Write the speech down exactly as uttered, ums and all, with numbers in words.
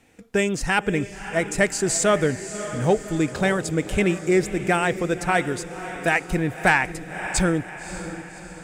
Things happening at Texas Southern, and hopefully Clarence McKinney is the guy for the Tigers that can in fact turn